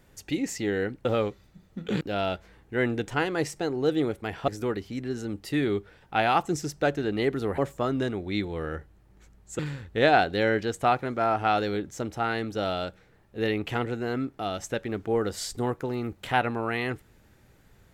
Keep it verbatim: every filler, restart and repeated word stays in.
piece here. Oh, uh, during the time I spent living with my next door to hedonism two, I often suspected the neighbors were more fun than we were. So, yeah, they're just talking about how they would sometimes uh, they'd encounter them uh, stepping aboard a snorkeling catamaran